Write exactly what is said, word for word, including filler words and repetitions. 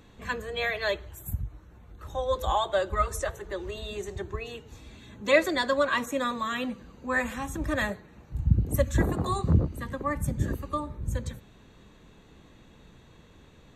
comes in there and like holds all the gross stuff like the leaves and debris. There's another one I've seen online where it has some kind of centrifugal, is that the word? Centrifugal? Centrif